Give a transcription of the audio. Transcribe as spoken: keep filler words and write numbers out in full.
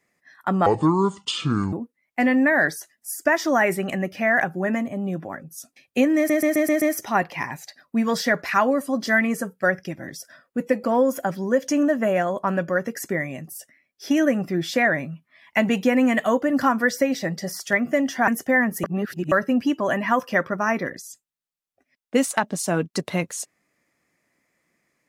a mother of two, and a nurse specializing in the care of women and newborns. In this, this, this, this podcast, we will share powerful journeys of birth givers with the goals of lifting the veil on the birth experience, healing through sharing, and beginning an open conversation to strengthen transparency with birthing people and healthcare providers. This episode depicts